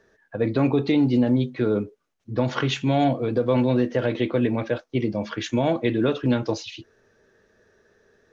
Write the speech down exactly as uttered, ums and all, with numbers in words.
avec d'un côté une dynamique euh, d'enfrichement, euh, d'abandon des terres agricoles les moins fertiles et d'enfrichement, et de l'autre une intensification